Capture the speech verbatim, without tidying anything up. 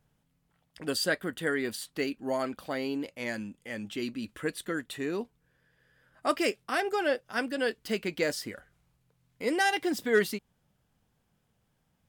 the Secretary of State, Ron Klain, and, and J B Pritzker, too? Okay, I'm gonna I'm gonna take a guess here. Isn't that a conspiracy?